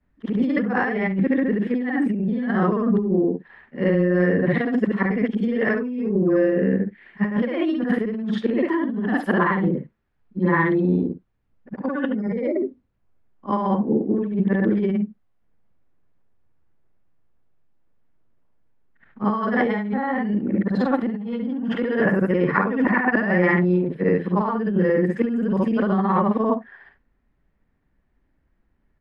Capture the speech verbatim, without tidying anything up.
جديدة بقى، يعني فكرة الfreelancing دي أنا برضه آآ دخلت في حاجات كتير أوي، وهتلاقي بس مشكلتها المنافسة العالية، يعني كل مجال آه، قولي كنتِ هتقولي إيه؟ آه، لأ يعني فعلًا اكتشفت إن هي دي المشكلة الأساسية، حاولت حتى يعني في في بعض الskills البسيطة اللي أنا أعرفها